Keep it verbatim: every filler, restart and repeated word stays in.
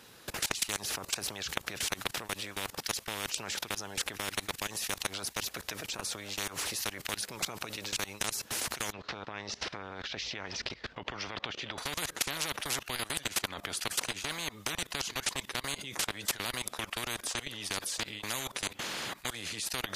chrześcijaństwa przez Mieszka pierwszego prowadziło tę społeczność, która zamieszkiwała w jego państwie, a także z perspektywy czasu i dziejów w historii Polski, można powiedzieć, że i nas w krąg państw chrześcijańskich. Oprócz wartości duchowych, księża, którzy pojawili się na piastowskiej ziemi, byli też nośnikami i krwawicielami kultury, cywilizacji i nauki. Mówi historyk